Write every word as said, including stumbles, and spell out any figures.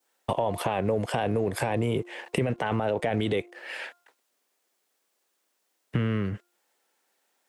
อ้อมค่านมค่านู่นค่านี่ที่มันตามมากับการมีเด็ก อืม